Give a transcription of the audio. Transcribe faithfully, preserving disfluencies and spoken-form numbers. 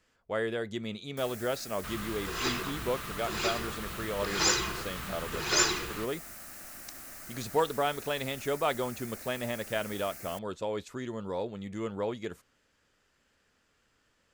While you're there, give me an email address, and I'll give you a free ebook, Forgotten Founders, and a free audiobook with the same title. Literally. You can support the Brion McClanahan Show by going to McClanahan Academy dot com, where it's always free to enroll. When you do enroll, you get a